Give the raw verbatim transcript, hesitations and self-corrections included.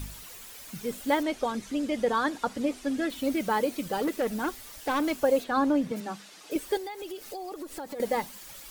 जिसलै में कौंसलिंग दे दरान अपने संघर्शें दे बारे च गल्ल करनां तां में परेशान होई जन्नां। इस कन्नै मिगी होर गुस्सा चढ़दा ऐ।